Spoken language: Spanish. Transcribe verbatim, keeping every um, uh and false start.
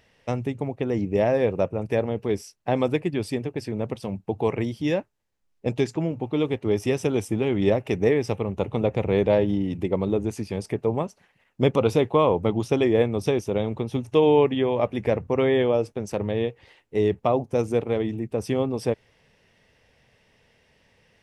y como que la idea de verdad plantearme, pues, además de que yo siento que soy una persona un poco rígida, entonces como un poco lo que tú decías, el estilo de vida que debes afrontar con la carrera y digamos las decisiones que tomas, me parece adecuado. Me gusta la idea de, no sé, estar en un consultorio, aplicar pruebas, pensarme eh, pautas de rehabilitación, o sea,